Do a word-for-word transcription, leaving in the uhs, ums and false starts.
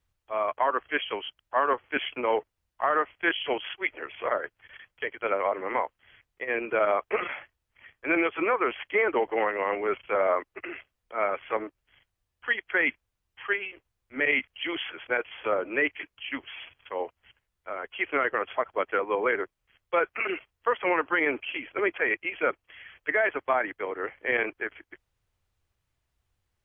uh, artificial, artificial, artificial sweeteners. Sorry, can't get that out of my mouth. And uh, and then there's another scandal going on with uh, uh, some prepaid, pre-made juices. That's uh, naked juice. So uh, Keith and I are going to talk about that a little later. But first, I want to bring in Keith. Let me tell you, he's a the guy's a bodybuilder, and if